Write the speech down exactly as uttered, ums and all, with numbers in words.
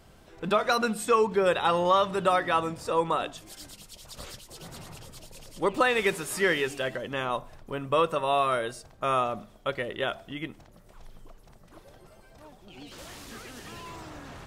The Dark Goblin's so good. I love the Dark Goblin so much. We're playing against a serious deck right now. When both of ours, um, okay, yeah, you can.